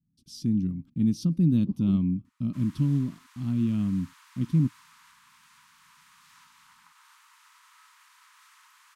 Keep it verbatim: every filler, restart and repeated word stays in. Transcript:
syndrome, and it's something that um, uh, until I um, I came